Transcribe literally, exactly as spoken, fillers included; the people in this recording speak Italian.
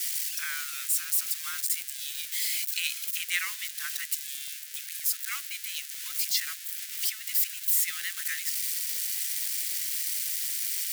uh, sarà stato martedì e, ed ero aumentata di, di peso, però vedevo che c'era più definizione magari